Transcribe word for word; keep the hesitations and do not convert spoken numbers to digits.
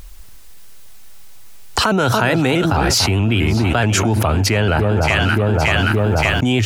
他们还没把行李搬出房间来，你